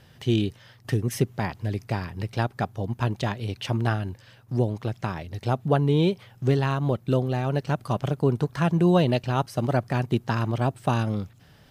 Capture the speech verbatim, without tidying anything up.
ที่ถึง สิบแปดนาฬิกานะครับกับผมพันจ่าเอกชำนาญวงกระต่ายนะครับวันนี้เวลาหมดลงแล้วนะครับขอบพระคุณทุกท่านด้วยนะครับสำหรับการติดตามรับฟัง